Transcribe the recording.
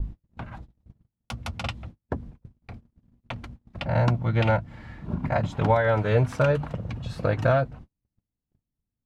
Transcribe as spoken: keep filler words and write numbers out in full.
And we're gonna catch the wire on the inside, just like that.